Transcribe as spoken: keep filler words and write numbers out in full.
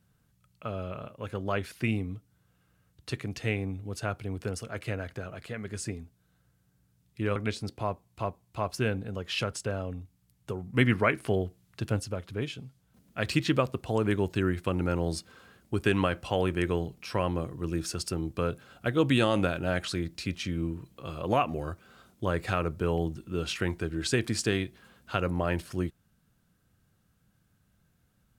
uh, like a life theme to contain what's happening within us. Like, I can't act out. I can't make a scene. You know, cognitions pop, pop, pops in and like shuts down the maybe rightful defensive activation. I teach about the polyvagal theory fundamentals within my polyvagal trauma relief system, but I go beyond that and I actually teach you uh, a lot more, like how to build the strength of your safety state, how to mindfully